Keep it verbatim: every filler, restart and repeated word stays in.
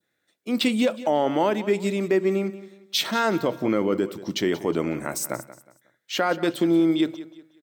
اینکه یه آماری بگیریم ببینیم چند تا خانواده تو کوچه خودمون هستن. شاید بتونیم یک